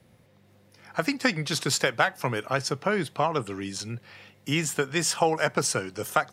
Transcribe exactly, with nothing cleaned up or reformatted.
I think taking just a step back from it, I suppose part of the reason is that this whole episode, the fact